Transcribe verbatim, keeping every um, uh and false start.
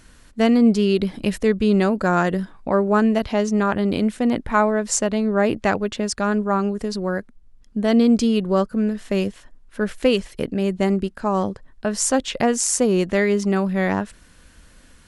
Then indeed, if there be no God, or one that has not an infinite power of setting right that which has gone wrong with his work, then indeed welcome the faith, for faith it may then be called, of such as say there is no hereafter.